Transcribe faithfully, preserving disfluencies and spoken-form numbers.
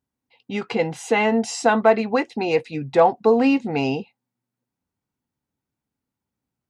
You can send somebody with me if you don't believe me.